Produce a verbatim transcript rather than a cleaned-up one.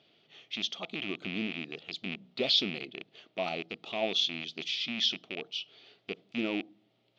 She's talking to a community that has been decimated by the policies that she supports. That, you know,